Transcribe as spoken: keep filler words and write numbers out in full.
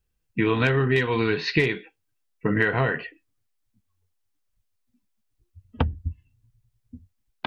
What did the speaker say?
You will never be able to escape from your heart.